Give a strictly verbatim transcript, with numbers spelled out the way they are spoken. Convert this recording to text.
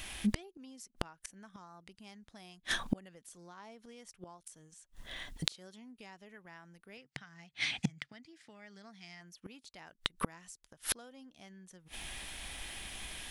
big music box in the hall began playing one of its liveliest waltzes. The children gathered around the great pie, and twenty-four little hands reached out to grasp the floating ends of